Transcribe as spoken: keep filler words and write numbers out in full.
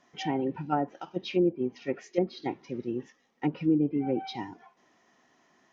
Training provides opportunities for extension activities and community reach out.